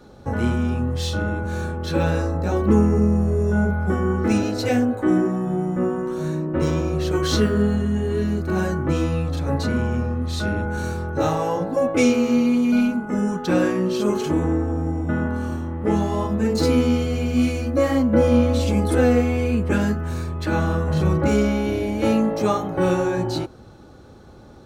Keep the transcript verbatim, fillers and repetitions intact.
淋湿沉掉奴仆里艰苦，你受试探，你尝尽是劳碌并无真受处。我们纪念你寻罪人，长寿顶撞和